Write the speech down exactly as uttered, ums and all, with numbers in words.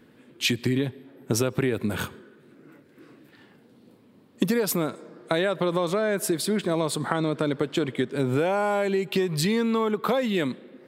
четыре запретных. Интересно, аят продолжается, и Всевышний Аллах Субхану ва Тааля подчеркивает: «Залика диннуль кайим».